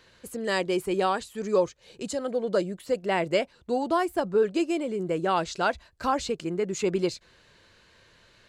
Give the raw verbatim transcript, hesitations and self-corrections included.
Kesimlerde ise yağış sürüyor. İç Anadolu'da yükseklerde, doğudaysa bölge genelinde yağışlar kar şeklinde düşebilir.